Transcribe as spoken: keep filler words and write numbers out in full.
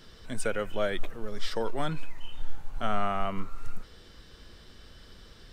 instead of like a really short one. Um,